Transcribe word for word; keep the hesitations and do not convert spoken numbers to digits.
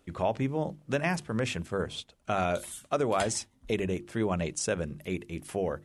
you call people, then ask permission first. Uh, otherwise, eight eight eight, three one eight, seven eight eight four.